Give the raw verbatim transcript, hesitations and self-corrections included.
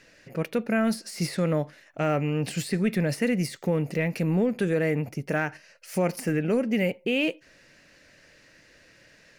Port-au-Prince si sono um, susseguiti una serie di scontri anche molto violenti tra forze dell'ordine e